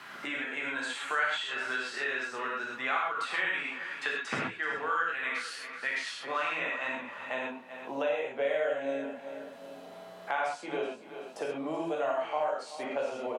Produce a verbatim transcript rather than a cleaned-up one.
even, even as fresh as this is, Lord, the, the opportunity to take your word and ex, explain it and, and lay it bare and then ask you to, to move in our hearts because of what